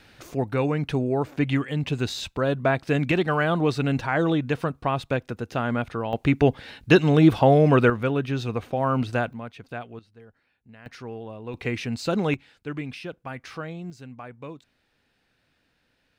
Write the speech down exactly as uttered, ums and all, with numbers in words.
foregoing to war figure into the spread back then? Getting around was an entirely different prospect at the time, after all. People didn't leave home or their villages or the farms that much if that was their natural uh, location. Suddenly, they're being shipped by trains and by boats.